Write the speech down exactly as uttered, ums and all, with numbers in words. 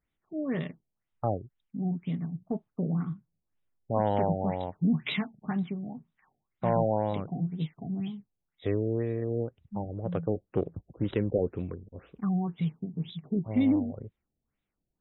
是，はい。もうけど、コップは、ああ。もうちゃう感じも、ああるって感じですかね。へえ、ああ、またちょっと聞いてみたいと思います。ああ、ぜひぜひ聞いてみて。はい。